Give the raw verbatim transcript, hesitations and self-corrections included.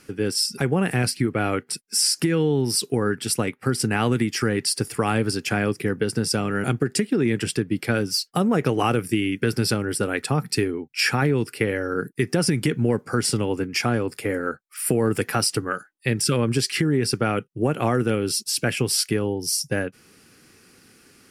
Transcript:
this, I want to ask you about skills or just like personality traits to thrive as a childcare business owner. I'm particularly interested because unlike a lot of the business owners that I talk to, childcare, it doesn't get more personal than childcare for the customer. And so I'm just curious about what are those special skills that